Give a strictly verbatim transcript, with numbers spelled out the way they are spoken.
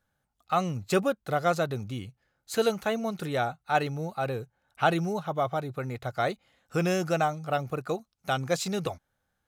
आं जोबोद रागा जादों दि सोलोंथाय मन्थ्रिया आरिमु आरो हारिमु हाबाफारिफोरनि थाखाय होनो गोनां रांफोरखौ दानगासिनो दं।